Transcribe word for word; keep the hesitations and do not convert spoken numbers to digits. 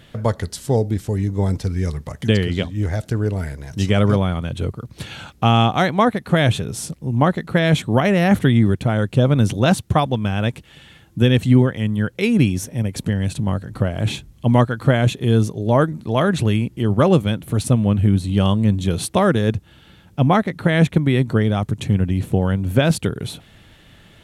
bucket's full before you go into the other buckets. There you go. You have to rely on that. You so got to rely on that joker. Uh, all right, market crashes. Market crash right after you retire, Kevin, is less problematic than if you were in your eighties and experienced a market crash. A market crash is lar- largely irrelevant for someone who's young and just started. A market crash can be a great opportunity for investors.